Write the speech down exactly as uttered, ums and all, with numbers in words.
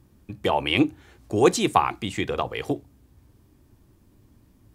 表明国际法必须得到维护。